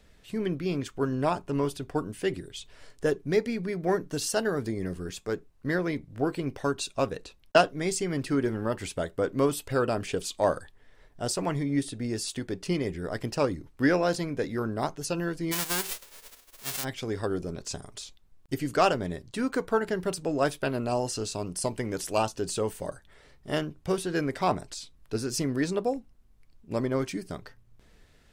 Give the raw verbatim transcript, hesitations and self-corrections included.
human beings were not the most important figures, that maybe we weren't the center of the universe, but merely working parts of it. That may seem intuitive in retrospect, but most paradigm shifts are. As someone who used to be a stupid teenager, I can tell you, realizing that you're not the center of the universe is actually harder than it sounds. If you've got a minute, do a Copernican principle lifespan analysis on something that's lasted so far, and post it in the comments. Does it seem reasonable? Let me know what you think.